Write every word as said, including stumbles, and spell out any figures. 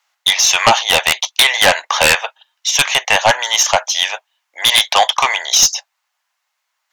Il se marie avec Eliane Prève, secrétaire administrative, militante communiste.